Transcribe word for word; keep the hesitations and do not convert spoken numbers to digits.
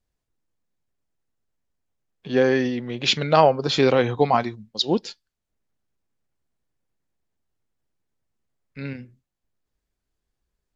يا ما يجيش منها وما بداش يهجم عليهم، مظبوط. امم.